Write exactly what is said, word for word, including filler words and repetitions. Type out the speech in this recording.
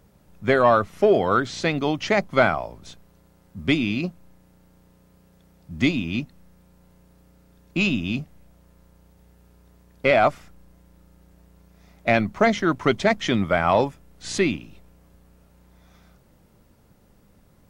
There are four single check valves. B, D, E, F, and pressure protection valve C.